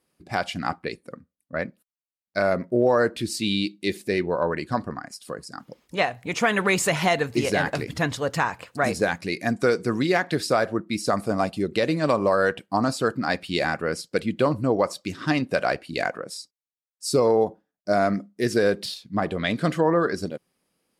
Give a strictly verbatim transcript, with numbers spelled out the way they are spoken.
patch and update them, right? Um, or to see if they were already compromised, for example. Yeah, you're trying to race ahead of the exactly. of potential attack, right? Exactly. And the, the reactive side would be something like you're getting an alert on a certain I P address, but you don't know what's behind that I P address. So um, is it my domain controller? Is it a